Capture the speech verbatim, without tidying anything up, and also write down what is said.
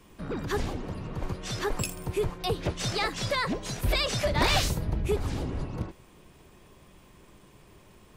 やったせいくらえ。